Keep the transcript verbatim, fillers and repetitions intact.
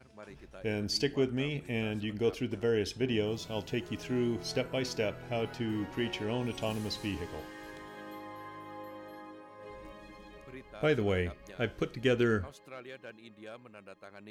then stick with me and you can go through the various videos. I'll take you through step by step how to create your own autonomous vehicle. By the way, I've put together